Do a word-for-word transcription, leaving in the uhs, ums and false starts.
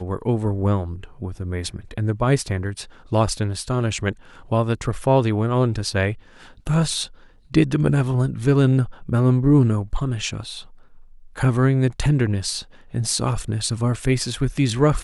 were overwhelmed with amazement, and the bystanders lost in astonishment, while the Trifaldi went on to say, "Thus did the malevolent villain Malambruno punish us, covering the tenderness and softness of our faces with these rough